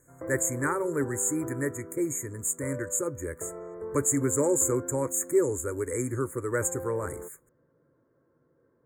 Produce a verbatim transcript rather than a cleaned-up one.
that she not only received an education in standard subjects, but she was also taught skills that would aid her for the rest of her life.